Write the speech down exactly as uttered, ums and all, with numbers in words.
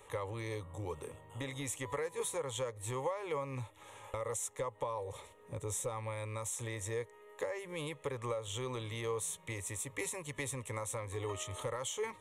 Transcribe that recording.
сороковые годы. Бельгийский продюсер Жак Дюваль, он раскопал это самое наследие Кайми и предложил Лио спеть эти песенки. Песенки на самом деле очень хороши.